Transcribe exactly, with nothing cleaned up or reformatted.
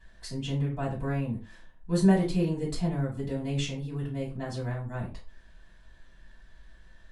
engendered by the brain, was meditating the tenor of the donation he would make Mazarin write.